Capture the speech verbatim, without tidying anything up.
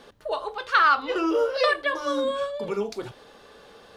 ผัวอุปถัมภ์รถดำมึงกูไม่รู้กู